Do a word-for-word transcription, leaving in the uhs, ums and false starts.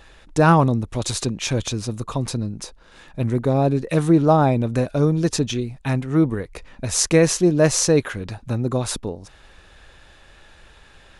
down on the Protestant churches of the continent, and regarded every line of their own liturgy and rubric as scarcely less sacred than the Gospels.